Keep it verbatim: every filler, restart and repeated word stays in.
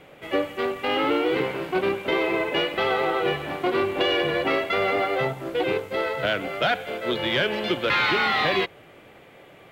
And that was the end of the Jim Kenny